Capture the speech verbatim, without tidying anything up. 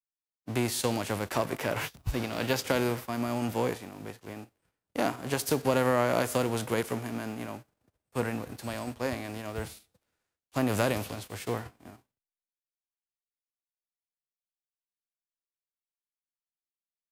be so much of a copycat. You know, I just tried to find my own voice, you know, basically. And yeah, I just took whatever I, I thought it was great from him and, you know, put it in, into my own playing. And, you know, there's plenty of that influence for sure. Yeah.